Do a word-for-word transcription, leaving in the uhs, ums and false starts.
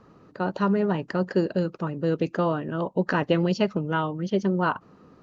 ก็ถ้าไม่ไหวก็คือ เออ ปล่อยเบอร์ไปก่อน แล้วโอกาสยังไม่ใช่ของเรา ไม่ใช่จังหวะ